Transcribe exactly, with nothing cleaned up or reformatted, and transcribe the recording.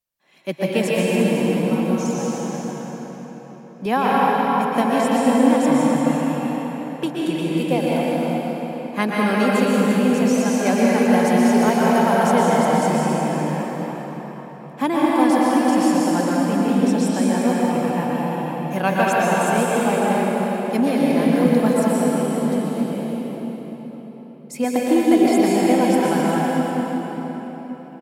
Että kesken jaa, että mistä se minä sanon? Pikki kertoo. Hän kun on itsekin kiisessä ja ymmärtää siksi aika tavalla sellaista asiaa. Hänen mukaansa kiisessä ovat hyvin viisasta ja rohkeaa. He rakastavat seikkailuja ja mielellään joutuvat sisälle. Sieltä kiipelistä he pelastavat.